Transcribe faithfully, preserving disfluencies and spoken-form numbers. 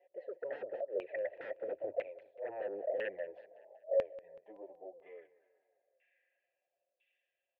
This was also deadly from the fact that it contained so many elements of indubitable gain.